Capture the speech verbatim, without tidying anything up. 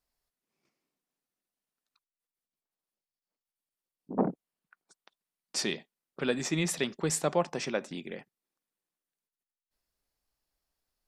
Sì, quella di sinistra, in questa porta c'è la tigre.